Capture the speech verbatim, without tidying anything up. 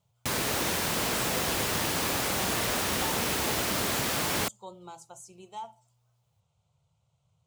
con más facilidad.